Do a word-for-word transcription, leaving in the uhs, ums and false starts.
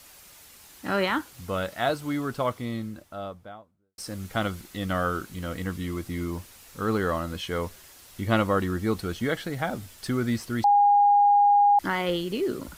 Oh yeah. But as we were talking uh, about this, and kind of in our you know interview with you earlier on in the show, you kind of already revealed to us you actually have two of these three. I do.